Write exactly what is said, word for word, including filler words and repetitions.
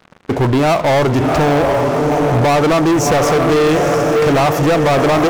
खुडियां और जिथों बादलों की सियासत के खिलाफ या बादलों के